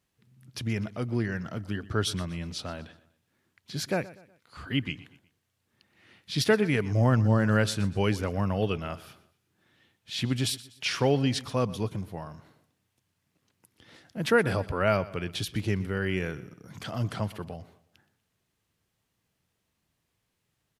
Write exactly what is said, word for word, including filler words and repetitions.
to be an uglier and uglier person on the inside. Just got creepy. She started to get more and more interested in boys that weren't old enough. She would just troll these clubs looking for them. I tried to help her out, but it just became very uh, uncomfortable.